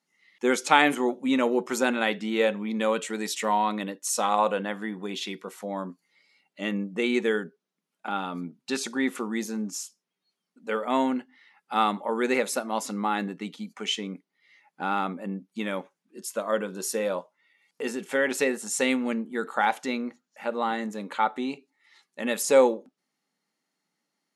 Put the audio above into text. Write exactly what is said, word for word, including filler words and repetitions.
There's times where, you know, we'll present an idea and we know it's really strong and it's solid in every way, shape, or form. And they either um, disagree for reasons their own um, or really have something else in mind that they keep pushing. Um, and, you know, it's the art of the sale. Is it fair to say it's the same when you're crafting headlines and copy? And if so,